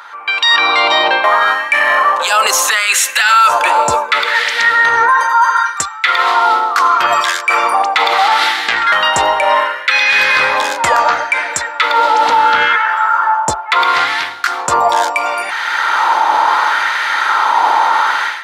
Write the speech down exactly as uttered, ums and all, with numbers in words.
Yo, this ain't stopping.